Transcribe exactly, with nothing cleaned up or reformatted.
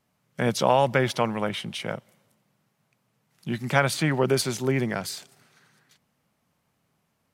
And it's all based on relationship. You can kind of see where this is leading us.